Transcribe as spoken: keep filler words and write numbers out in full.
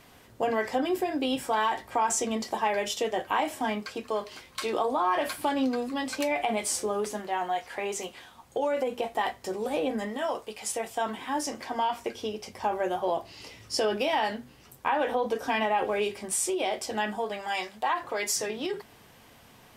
When we're coming from B flat, crossing into the high register, that I find people do a lot of funny movement here and it slows them down like crazy. Or they get that delay in the note because their thumb hasn't come off the key to cover the hole. So again, I would hold the clarinet out where you can see it, and I'm holding mine backwards so you